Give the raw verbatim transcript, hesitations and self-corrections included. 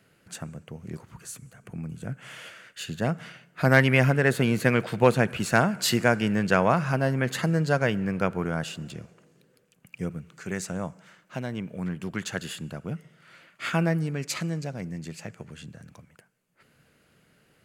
같이 한번 또 읽어보겠습니다. 본문 이 절 시작. 하나님이 하늘에서 인생을 굽어 살피사 지각이 있는 자와 하나님을 찾는 자가 있는가 보려 하신지요. 여러분, 그래서요, 하나님 오늘 누굴 찾으신다고요? 하나님을 찾는 자가 있는지를 살펴보신다는 겁니다.